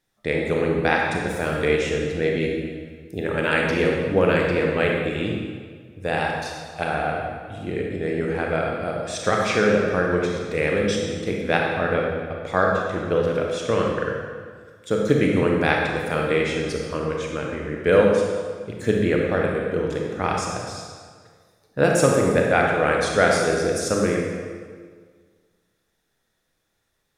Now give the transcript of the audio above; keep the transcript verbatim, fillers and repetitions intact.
Okay, going back to the foundations, maybe, you know, an idea, one idea might be that, uh, you, you know, you have a, a structure, that part of which is damaged, and you take that part of, apart to build it up stronger. So it could be going back to the foundations upon which it might be rebuilt. It could be a part of a building process. And that's something that Doctor Ryan stresses, that somebody